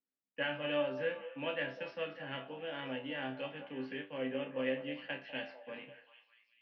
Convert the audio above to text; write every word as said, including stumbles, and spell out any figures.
در حال حاضر، ما در سه سال تحقق عملی اهداف توسعه پایدار باید یک خط رسم کنیم.